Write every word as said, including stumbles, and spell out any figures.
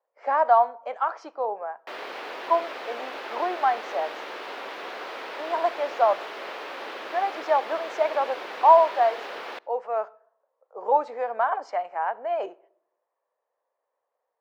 Ga dan in actie komen. Kom in die groeimindset. Heerlijk is dat. Gun het jezelf. Wil niet zeggen dat het altijd over roze geur en maneschijn gaat. Nee.